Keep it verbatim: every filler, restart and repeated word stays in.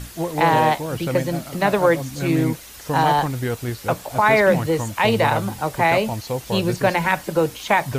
Well, well, uh, of course. Because I mean, in, in other words, I mean, to from my uh, point of view, at least, acquire at, at this, this point, item, okay, so far, he was going to have to go check